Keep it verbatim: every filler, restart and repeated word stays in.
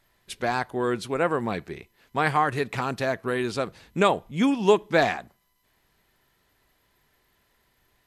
backwards, whatever it might be. My heart hit contact rate is up. No, you look bad.